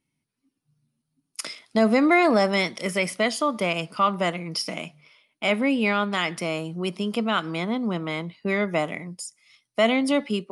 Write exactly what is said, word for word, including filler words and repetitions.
November eleventh is a special day called Veterans Day. Every year on that day, we think about men and women who are veterans. Veterans are people